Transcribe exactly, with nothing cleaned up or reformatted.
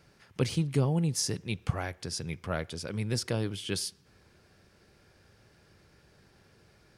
But he'd go and he'd sit and he'd practice and he'd practice. I mean, this guy was just